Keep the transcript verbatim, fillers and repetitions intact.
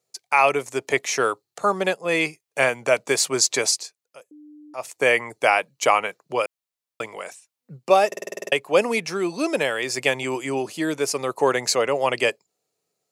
out of the picture permanently, and that this was just a tough thing that Jonnet was dealing with. But like when we drew Luminaries, again, you you will hear this on the recording, so I don't want to get